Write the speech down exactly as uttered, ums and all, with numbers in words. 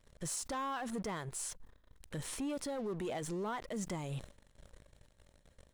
the star of the dance. The theatre will be as light as day.